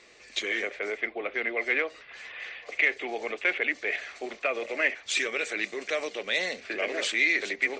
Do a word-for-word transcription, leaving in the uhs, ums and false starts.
sí. jefe de circulación igual que yo, que estuvo con usted, Felipe Hurtado Tomé. Sí, hombre, Felipe Hurtado Tomé, sí, claro que sí. Felipito.